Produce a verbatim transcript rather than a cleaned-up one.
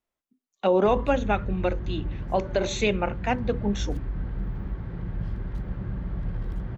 Europa es va convertir el tercer mercat de consum.